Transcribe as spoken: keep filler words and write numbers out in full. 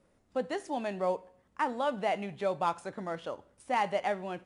But this woman wrote, "I love that new Joe Boxer commercial. Sad that everyone